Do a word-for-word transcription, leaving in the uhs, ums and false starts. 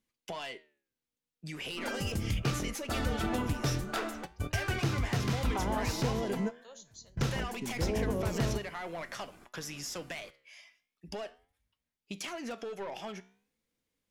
but you hate her. Like, it's, it's like in those movies. Evan Ingram has moments where I love him, but then I'll be texting her five minutes later how I want to cut him, because he's so bad. But he tallies up over a hundred